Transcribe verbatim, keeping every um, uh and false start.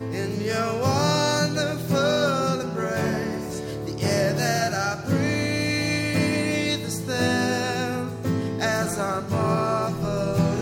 In your wonderful embrace, the air that I breathe is thin as I'm